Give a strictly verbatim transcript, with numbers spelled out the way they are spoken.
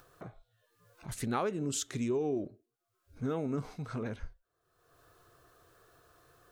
Afinal, ele nos criou. Não, não, galera.